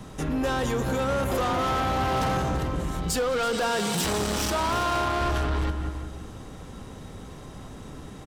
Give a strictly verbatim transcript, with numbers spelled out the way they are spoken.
那又何妨？就让大雨冲刷。